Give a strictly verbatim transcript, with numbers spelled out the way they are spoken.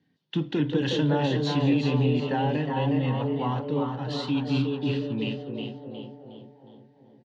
Tutto il personale civile e militare venne evacuato a Sidi Ifni.